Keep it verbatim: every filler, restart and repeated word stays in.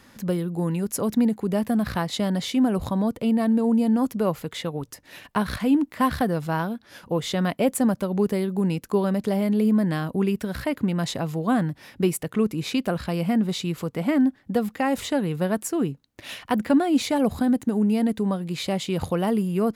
בארגון יוצאות מנקודת הנחה שהנשים הלוחמות אינן מעוניינות באופק שירות. אך האם כך הדבר, או שמא עצם התרבות הארגונית גורמת להן להימנע ולהתרחק ממה שעבורן, בהסתכלות אישית על חייהן ושאיפותיהן, דווקא אפשרי ורצוי? עד כמה אישה לוחמת מעוניינת ומרגישה שהיא יכולה להיות